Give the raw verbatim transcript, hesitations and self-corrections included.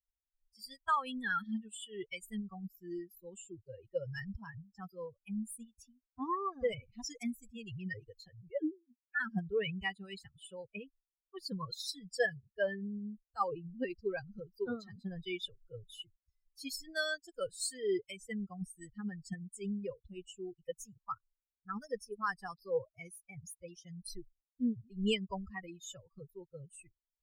其实道英啊，它就是 S M 公司所属的一个男团，叫做 N C T。哦，对，它是 N C T 里面的一个成员。嗯、那很多人应该就会想说，哎，为什么市政跟道英会突然合作产生了这一首歌曲？嗯、其实呢，这个是 S M 公司他们曾经有推出一个计划，然后那个计划叫做 S M Station 二，嗯，里面公开的一首合作歌曲。